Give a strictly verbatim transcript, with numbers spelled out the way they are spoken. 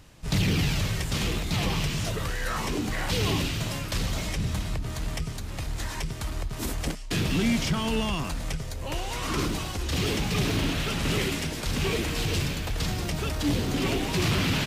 Li Chaolan.